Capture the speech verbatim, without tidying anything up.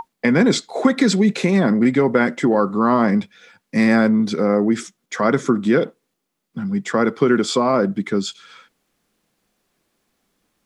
And then as quick as we can, we go back to our grind and uh, we f- try to forget and we try to put it aside because